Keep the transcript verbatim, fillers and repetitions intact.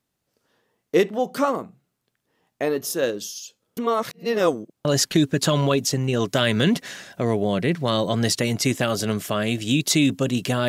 It will come. And it says, Alice Cooper, Tom Waits and Neil Diamond are awarded, while on this day in two thousand five, U two Buddy Guy